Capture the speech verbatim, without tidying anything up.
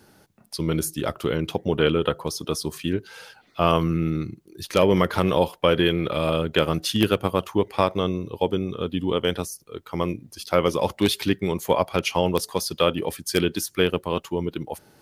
zumindest die aktuellen Top-Modelle, da kostet das so viel. Ähm, ich glaube, man kann auch bei den äh, Garantie-Reparaturpartnern, Robin, äh, die du erwähnt hast, äh, kann man sich teilweise auch durchklicken und vorab halt schauen, was kostet da die offizielle Display-Reparatur mit dem